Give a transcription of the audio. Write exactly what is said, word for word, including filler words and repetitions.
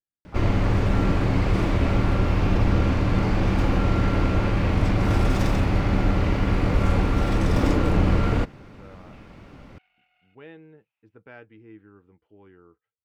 When is the bad behavior of the employer